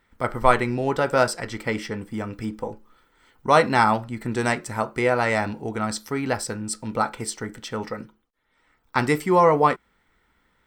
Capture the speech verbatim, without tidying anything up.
by providing more diverse education for young people. Right now, you can donate to help B L A M organise free lessons on Black history for children. And if you are a white